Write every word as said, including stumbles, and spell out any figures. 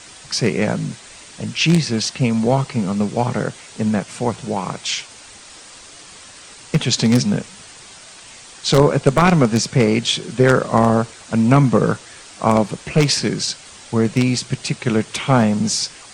six a.m., and Jesus came walking on the water in that fourth watch. Interesting, isn't it? So at the bottom of this page, there are a number of places where these particular times